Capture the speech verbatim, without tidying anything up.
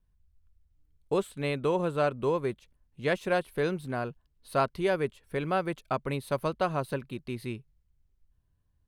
ਉਸ ਨੇ ਦੋ ਹਜ਼ਾਰ ਦੋ ਵਿੱਚ ਯਸ਼ ਰਾਜ ਫਿਲਮਜ਼ ਨਾਲ ਸਾਥੀਆ ਵਿੱਚ ਫਿਲਮਾਂ ਵਿੱਚ ਆਪਣੀ ਸਫਲਤਾ ਹਾਸਲ ਕੀਤੀ ਸੀ।